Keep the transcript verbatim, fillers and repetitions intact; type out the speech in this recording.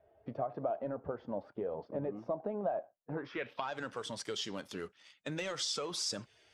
She talked about interpersonal skills, and mm-hmm. it's something that her, she had five interpersonal skills she went through, and they are so simple.